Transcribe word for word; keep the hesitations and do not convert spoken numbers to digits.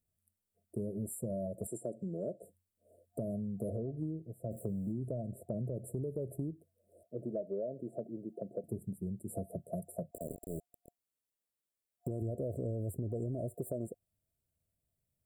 der ist, äh, das ist halt ein Nerd. Dann der Hoagie ist halt so ein mega entspannter, chilliger Typ. Und die Laverne, die ist halt irgendwie komplett durch den Wind, die ist halt verpackt, verpackt. Ja, die hat auch, äh, was mir bei ihr immer aufgefallen ist,